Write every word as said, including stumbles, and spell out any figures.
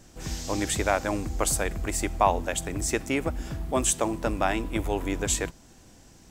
A Universidade é um parceiro principal desta iniciativa, onde estão também envolvidas cerca